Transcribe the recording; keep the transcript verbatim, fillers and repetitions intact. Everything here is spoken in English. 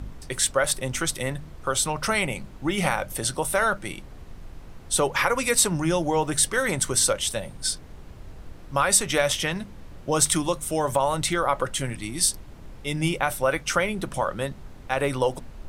expressed interest in personal training, rehab, physical therapy. So how do we get some real-world experience with such things? My suggestion was to look for volunteer opportunities in the athletic training department at a local